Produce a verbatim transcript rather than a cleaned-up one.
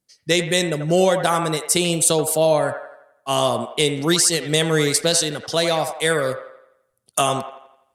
they've been the more dominant team so far um, in recent memory, especially in the playoff era. Um,